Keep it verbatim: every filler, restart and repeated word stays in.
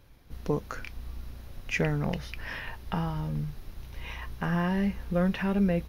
book journals. Um, I learned how to make